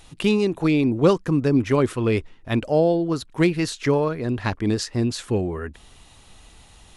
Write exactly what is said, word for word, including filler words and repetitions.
King and queen welcomed them joyfully, and all was greatest joy and happiness henceforward.